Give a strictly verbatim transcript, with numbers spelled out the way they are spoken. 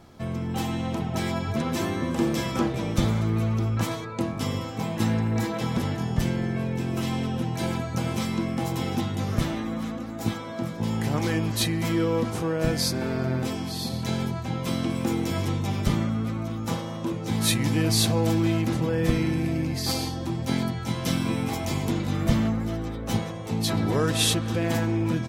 Come into your presence, to this holy place, to worship and